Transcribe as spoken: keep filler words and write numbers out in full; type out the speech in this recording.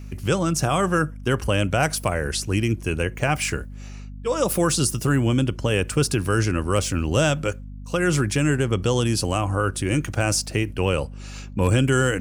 villains, however, their plan backfires, leading to their capture. Doyle forces the three women to play a twisted version of Russian roulette, but Claire's regenerative abilities allow her to incapacitate Doyle. Mohinder